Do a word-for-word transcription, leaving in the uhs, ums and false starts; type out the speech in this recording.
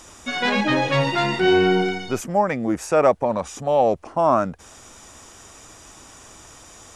This morning we've set up on a small pond.